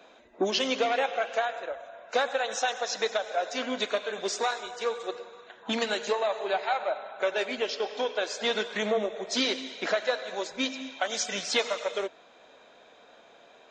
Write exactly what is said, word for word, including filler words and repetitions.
И уже не говоря про кафиров. Кафиры, они сами по себе кафиры. А те люди, которые в исламе делают вот именно дела Абу Лахаба, когда видят, что кто-то следует прямому пути и хотят его сбить, они среди тех, которые